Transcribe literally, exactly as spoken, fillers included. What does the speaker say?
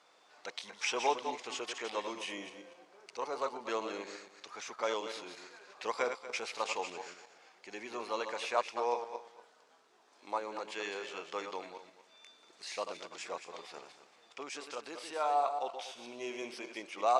taki przewodnik troszeczkę dla ludzi trochę zagubionych, trochę szukających, trochę przestraszonych. Kiedy widzą z daleka światło, mają nadzieję, że dojdą śladem tego światła do celu. To już jest tradycja od mniej więcej pięciu lat.